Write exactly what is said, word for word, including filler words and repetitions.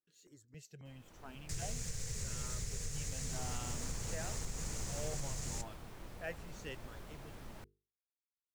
is Mister Moon's training day uh, with him and um, Cow. Oh my God. As you said, mate, it was